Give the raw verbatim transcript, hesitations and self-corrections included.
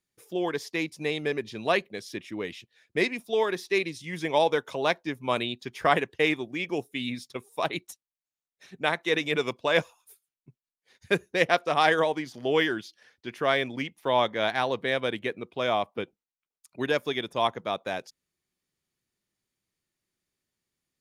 Florida State's name, image, and likeness situation. Maybe Florida State is using all their collective money to try to pay the legal fees to fight not getting into the playoff. They have to hire all these lawyers to try and leapfrog uh, Alabama to get in the playoff, but we're definitely going to talk about that.